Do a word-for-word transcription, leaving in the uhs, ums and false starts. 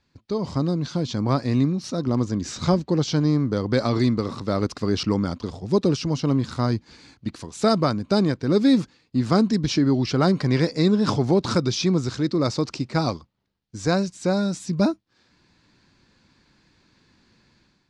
בתוך חנה עמיחי שאמרה, אין לי מושג למה זה נסחב כל השנים, בהרבה ערים ברחבי הארץ כבר יש לא מעט רחובות על שמו של עמיחי, בכפר סבא, נתניה, תל אביב, הבנתי שבירושלים כנראה אין רחובות חדשים, אז החליטו לעשות כיכר. זה, זה הסיבה?